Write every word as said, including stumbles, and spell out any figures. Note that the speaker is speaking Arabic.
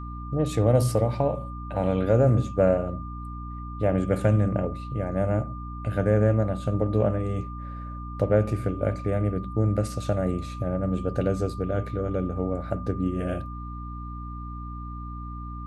ماشي. وانا الصراحة على الغدا مش ب يعني مش بفنن قوي. يعني انا غدايا دايما عشان برضو انا ايه طبيعتي في الاكل، يعني بتكون بس عشان اعيش. يعني انا مش بتلذذ بالاكل، ولا اللي هو حد بي